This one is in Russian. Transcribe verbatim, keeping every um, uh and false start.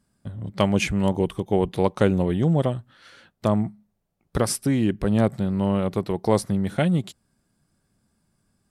Там очень много вот какого-то локального юмора. Там простые, понятные, но от этого классные механики.